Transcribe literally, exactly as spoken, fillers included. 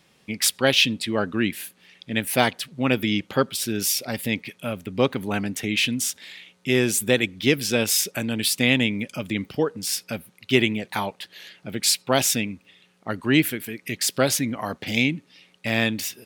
expression to our grief. And in fact, one of the purposes, I think, of the book of Lamentations is that it gives us an understanding of the importance of getting it out, of expressing our grief, of expressing our pain, and